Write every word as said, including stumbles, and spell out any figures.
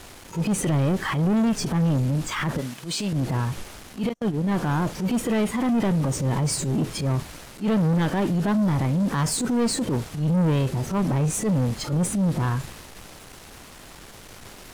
북이스라엘 갈릴리 지방에 있는 작은 도시입니다. 이래서 요나가 북이스라엘 사람이라는 것을 알 수 있지요. 이런 요나가 이방 나라인 아수르의 수도 니느웨에 가서 말씀을 전했습니다.